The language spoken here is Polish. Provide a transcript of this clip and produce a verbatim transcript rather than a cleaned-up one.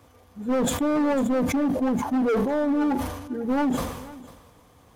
Zasłania zaciekłość huraganu i roz